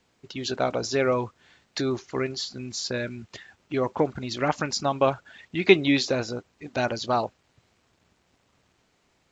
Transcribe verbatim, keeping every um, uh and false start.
It user data zero to, for instance, um, your company's reference number. You can use that as, a, that as well.